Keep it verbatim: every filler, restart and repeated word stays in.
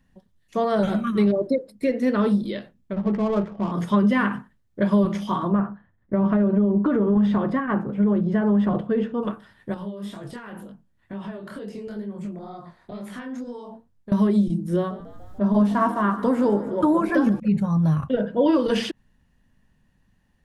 装了那个电电电脑椅，然后装了床床架，然后床嘛，然后还有这种各种那种小架子，是那种宜家那种小推车嘛，然后小架子，然后还有客厅的那种什么呃餐桌，然后椅子，然后沙发，都是我我都是你自己装的。对，我有个室